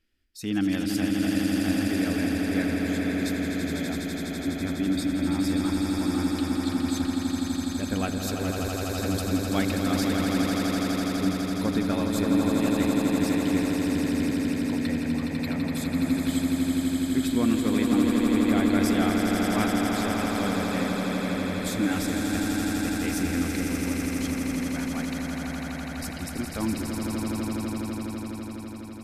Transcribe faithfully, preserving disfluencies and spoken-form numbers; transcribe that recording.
Siinä mielessä kirjalleen kierrätys edistyksessä ja nyt ihan viimeisimpänä asiana on ainakin semmoisessa jätelaitoksella sellaista nyt vaikeaa asiaa, kun kotitalouksien jätteeseen kierrätyksen kokeilemaan, mikä on ollut semmoinen yksi, yksi luonnonsuojeluliiton pitkäaikaisia vaatimuksia ja toiveita. Yksi sellainen asia, että ei siihen oikein voi voida, kun se on vähän vaikeaa. Ja se kiistämättä onkin.